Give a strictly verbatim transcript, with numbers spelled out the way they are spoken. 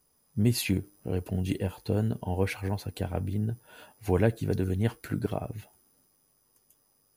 Messieurs, répondit Ayrton en rechargeant sa carabine, voilà qui va devenir plus grave.